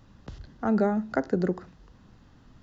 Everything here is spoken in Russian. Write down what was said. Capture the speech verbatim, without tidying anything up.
ага как ты друг